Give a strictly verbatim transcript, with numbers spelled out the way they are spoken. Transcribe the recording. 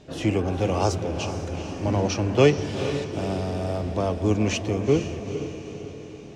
Сөйлөгөндөр аз болушу мүмкүн. Мына ошондой ба көрүнүштөгү